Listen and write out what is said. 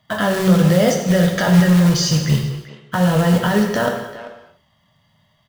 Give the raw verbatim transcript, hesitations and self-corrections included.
al nord-est del cap del municipi, a la vall alta